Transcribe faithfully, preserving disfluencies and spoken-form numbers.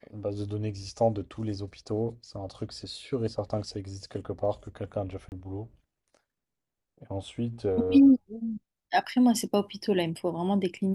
Une base de données existante de tous les hôpitaux. C'est un truc, c'est sûr et certain que ça existe quelque part, que quelqu'un a déjà fait le boulot. Et ensuite, euh, Oui. Après, moi, c'est pas hôpitaux, là. Il me faut vraiment des cliniques.